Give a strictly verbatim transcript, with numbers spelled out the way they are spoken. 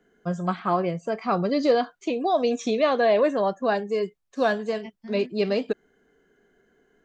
我们什么好脸色看，我们就觉得挺莫名其妙的诶，为什么突然间突然之间没也没